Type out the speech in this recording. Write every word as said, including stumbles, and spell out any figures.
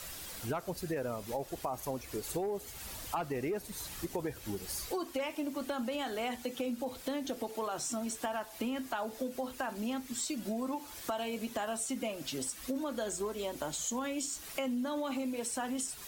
já considerando a ocupação de pessoas, adereços e coberturas. O técnico também alerta que é importante a população estar atenta ao comportamento seguro para evitar acidentes. Uma das orientações é não arremessar